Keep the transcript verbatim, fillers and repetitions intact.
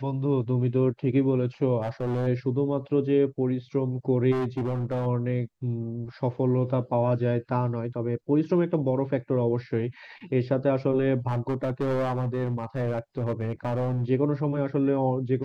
বন্ধু, তুমি তো ঠিকই বলেছো। আসলে শুধুমাত্র যে পরিশ্রম করে জীবনটা অনেক উম, সফলতা পাওয়া যায় তা নয়, তবে পরিশ্রম একটা বড় ফ্যাক্টর অবশ্যই। এর সাথে আসলে ভাগ্যটাকেও আমাদের মাথায় রাখতে হবে, কারণ যে কোনো সময় আসলে অ- যে